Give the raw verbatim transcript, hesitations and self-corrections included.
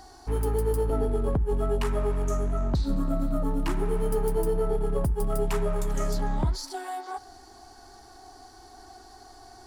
There's a monster in my